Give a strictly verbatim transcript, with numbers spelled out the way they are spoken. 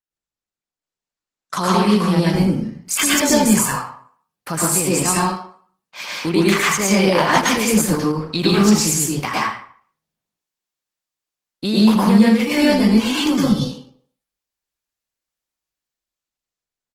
거리 공연은 상점에서, 버스에서, 우리 각자의 아파트에서도 이루어질 수 있다. 이 공연을 표현하는 행동이